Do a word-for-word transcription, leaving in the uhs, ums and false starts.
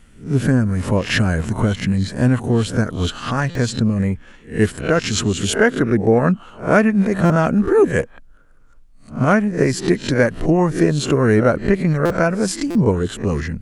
The family fought shy of the questionings, and of course that was high testimony. If the Duchess was respectably born, why didn't they come out and prove it? Why did they stick to that poor thin story about picking her up out of a steamboat explosion?